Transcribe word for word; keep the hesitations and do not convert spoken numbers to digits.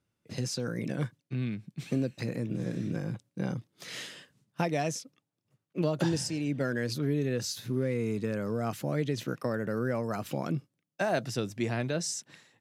piss arena. Mm. In the pit, in the, in the, no. Hi, guys. Welcome to C D Burners. We just we did a rough one. We just recorded a real rough one. Uh, episodes behind us.